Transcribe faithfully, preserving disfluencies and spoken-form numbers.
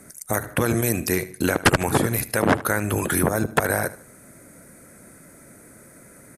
Actualmente, la promoción está buscando un rival para